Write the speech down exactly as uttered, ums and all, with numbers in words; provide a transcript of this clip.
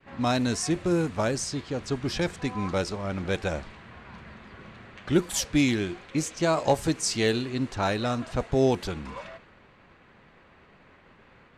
Meine Sippe weiß sich ja zu beschäftigen bei so einem Wetter. Glücksspiel ist ja offiziell in Thailand verboten.